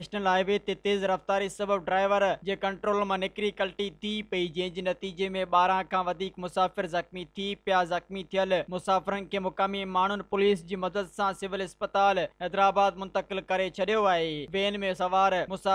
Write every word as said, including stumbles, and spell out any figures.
National highway ते तेज रफ्तारी सबब driver जे control मां निकरी कल्टी थी पई, जंहिंजे नतीजे में बारह खां वधीक मुसाफ़िर ज़ख़्मी थी पिया। ज़ख़्मी थियल मुसाफ़िरनि खे मुक़ामी माण्हुनि पुलिस जी मदद सां सिविल अस्पताल हैदराबाद मुंतक़िल करे छॾियो आहे। वैन में सवार मुसाफ़िर